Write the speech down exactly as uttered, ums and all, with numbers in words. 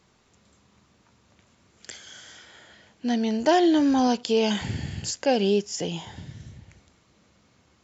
на миндальном молоке с корицей